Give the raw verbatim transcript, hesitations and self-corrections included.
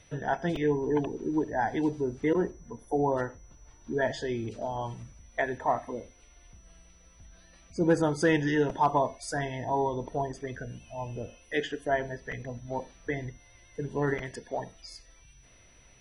I think it, it, it would uh, it would reveal it before you actually um, add a card flip. So basically, I'm saying it'll pop up saying, "Oh, the points being con um, the extra fragments being convert been converted into points."